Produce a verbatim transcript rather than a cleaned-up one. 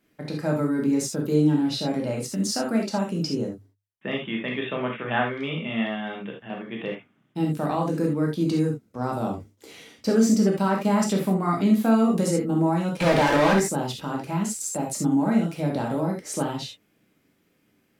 Doctor Covarrubias, for being on our show today. It's been so great talking to you. Thank you. Thank you so much for having me, and have a good day. And for all the good work you do, bravo. To listen to the podcast or for more info, visit memorialcare.org slash podcasts. That's memorialcare.org slash